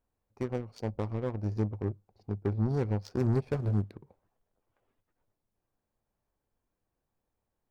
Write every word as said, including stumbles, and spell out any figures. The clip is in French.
Terreur s'empare alors des Hébreux, qui ne peuvent ni avancer ni faire demi-tour.